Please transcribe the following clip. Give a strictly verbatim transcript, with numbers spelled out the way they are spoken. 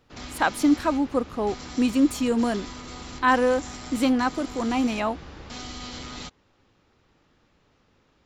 साबसिन खाबुफोरखौ मिजिंथियोमोन आरो जेंनाफोरखौ नायनायाव